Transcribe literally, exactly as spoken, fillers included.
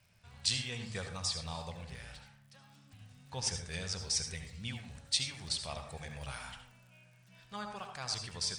Dia Internacional da Mulher. Com certeza você tem mil motivos para comemorar. Não é por acaso que você